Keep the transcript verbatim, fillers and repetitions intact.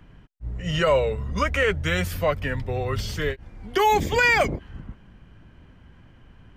Yo, look at this fucking bullshit. Do a flip!